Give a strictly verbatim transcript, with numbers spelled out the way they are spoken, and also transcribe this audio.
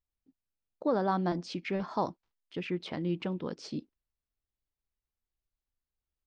过了浪漫期之后，就是权力争夺期。